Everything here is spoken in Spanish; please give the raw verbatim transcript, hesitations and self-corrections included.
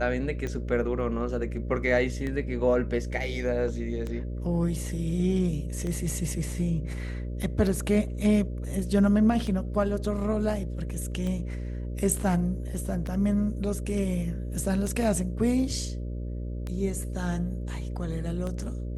también de que súper duro, ¿no? O sea, de que, porque ahí sí es de que golpes, caídas y así. Uy, sí, sí, sí, sí, sí, sí. Eh, pero es que eh, es- yo no me imagino cuál otro rol hay, porque es que están, están también los que, están los que hacen Quidditch y están, ay, ¿cuál era el otro?